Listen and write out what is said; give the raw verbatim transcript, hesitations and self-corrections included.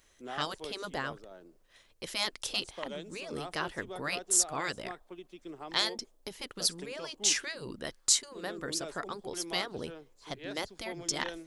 how it came about, if Aunt Kate had really got her great scar there, and if it was really true that two members of her uncle's family had met their death.